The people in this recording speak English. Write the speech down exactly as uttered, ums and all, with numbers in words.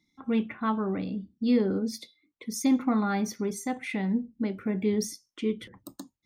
recovery used to centralize reception may produce jitter.